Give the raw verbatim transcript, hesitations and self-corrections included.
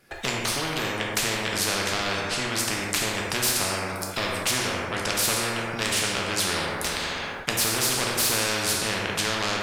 Including King Zedekiah, he was the king at this time of Judah, right, that southern nation of Israel. And so this is what it says in Jeremiah